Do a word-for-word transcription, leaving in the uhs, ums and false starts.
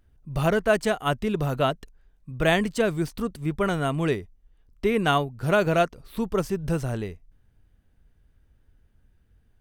भारताच्या आतील भागात ब्रँडच्या विस्तृत विपणनामुळे ते नाव घराघरात सुप्रसिद्ध झाले.